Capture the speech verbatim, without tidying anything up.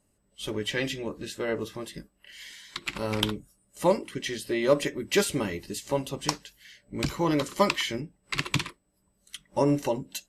So we're changing what this variable is pointing at. Um, font, which is the object we've just made, this font object, and we're calling a function on font